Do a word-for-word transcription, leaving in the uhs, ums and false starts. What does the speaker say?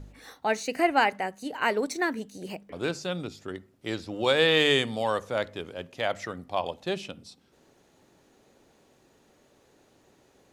और शिखर वार्ता की आलोचना भी की है। This industry is way more effective at capturing politicians